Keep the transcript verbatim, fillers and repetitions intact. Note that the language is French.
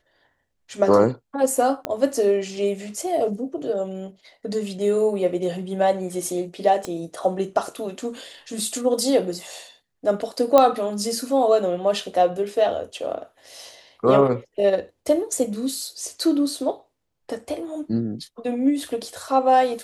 Je m'attendais Ouais. pas à ça. En fait, euh, j'ai vu, tu sais, euh, beaucoup de, euh, de vidéos où il y avait des rugbyman, ils essayaient le pilate et ils tremblaient de partout et tout. Je me suis toujours dit, euh, bah, c'est pff, n'importe quoi. Puis on me disait souvent, ouais, non, mais moi, je serais capable de le faire, euh, tu vois. Ouais, Et en ouais. fait, euh, tellement c'est douce, c'est tout doucement, t'as tellement Mhm. de muscles qui travaillent et